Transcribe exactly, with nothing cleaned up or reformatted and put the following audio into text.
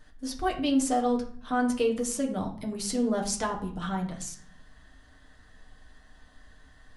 This point being settled, Hans gave the signal, and we soon left Stapi behind us.